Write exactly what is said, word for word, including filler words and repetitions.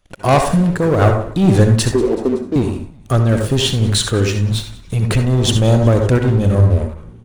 often go out even to the open sea on their fishing excursions in canoes manned by thirty men or more.